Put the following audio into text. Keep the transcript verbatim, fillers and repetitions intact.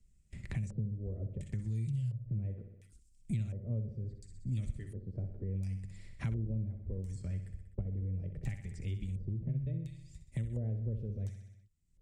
kind of seeing war objectively. Yeah. And like, you know, like, oh, this is North Korea versus South Korea, and like how we won that war was like by doing like tactics A, B, and C kind of thing. And whereas versus like